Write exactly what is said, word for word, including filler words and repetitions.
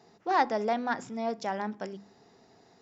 What are the landmarks near Jalan Pelikat?